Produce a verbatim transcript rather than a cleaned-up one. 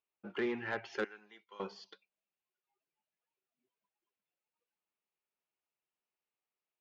My brain had suddenly burst.